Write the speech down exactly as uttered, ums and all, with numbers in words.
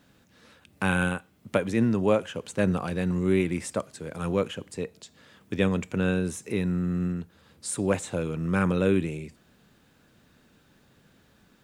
Uh, but it was in the workshops then that I then really stuck to it, and I workshopped it with young entrepreneurs in Soweto and Mamelodi.